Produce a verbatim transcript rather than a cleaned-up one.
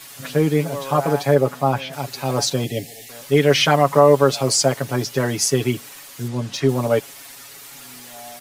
including a top-of-the-table clash at Tallaght Stadium. Leaders Shamrock Rovers host second-place Derry City, who won two one away